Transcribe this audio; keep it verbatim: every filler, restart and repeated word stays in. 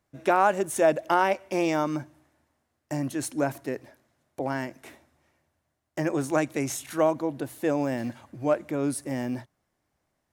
God had said, I am, and just left it blank. And it was like they struggled to fill in what goes in